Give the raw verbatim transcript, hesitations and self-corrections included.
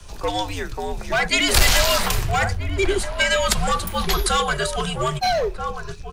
Come over here, come over here. Why did you say there was, why did you say there was multiple tower when there's only one tower when there's